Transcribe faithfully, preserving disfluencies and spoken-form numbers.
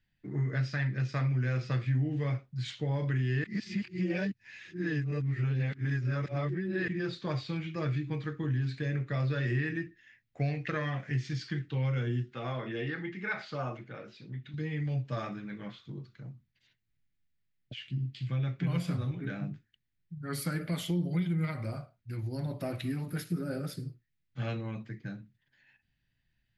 essa, essa mulher, essa viúva, descobre ele, e aí cria a situação de Davi contra Golias, que aí no caso é ele contra esse escritório aí e tal. E aí é muito engraçado, cara. Assim, muito bem montado o negócio todo, cara. Acho que, que vale a pena você dar uma olhada. Essa aí passou longe do meu radar. Eu vou anotar aqui e vou pesquisar ela, sim. Anota, cara.